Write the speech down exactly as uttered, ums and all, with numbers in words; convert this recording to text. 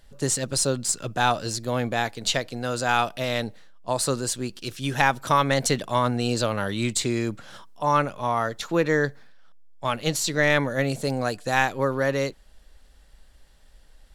this episode's about is going back and checking those out. And also this week, if you have commented on these on our YouTube, on our Twitter, on Instagram, or anything like that, or Reddit,